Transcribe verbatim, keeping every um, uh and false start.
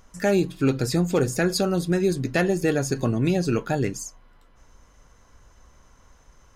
pesca y explotación forestal son los medios vitales de las economías locales.